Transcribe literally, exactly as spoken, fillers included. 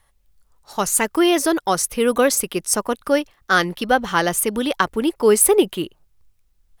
সঁচাকৈয়ে এজন অস্থিৰোগৰ চিকিৎসকতকৈ আন কিবা ভাল আছে বুলি আপুনি কৈছে নেকি?